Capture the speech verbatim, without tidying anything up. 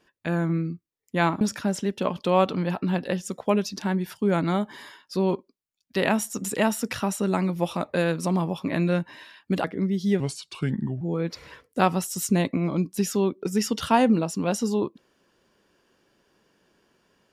ähm, ja, Freundeskreis lebt ja auch dort und wir hatten halt echt so Quality Time wie früher, ne? So der erste, das erste krasse lange Woche, äh, Sommerwochenende mit irgendwie hier was zu trinken geholt, da was zu snacken und sich so, sich so treiben lassen, weißt du, so